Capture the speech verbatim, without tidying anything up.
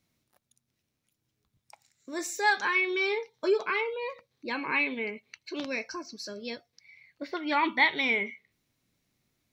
What's up, Iron Man? Oh, you Iron Man? Yeah, I'm Iron Man. Tell me where it costume, so yep. What's up, y'all? I'm Batman.